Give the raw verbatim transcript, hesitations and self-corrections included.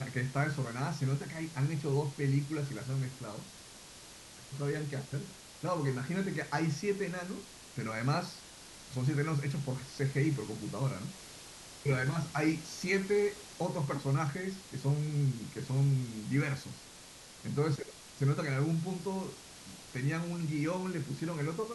que está desordenada. Se nota que hay- han hecho dos películas y las han mezclado. No sabían qué hacer. Claro, porque imagínate que hay siete enanos, pero además son siete enanos hechos por C G I, por computadora, ¿no? Pero además hay siete otros personajes que son, que son diversos. Entonces se nota que en algún punto tenían un guión, le pusieron el otro.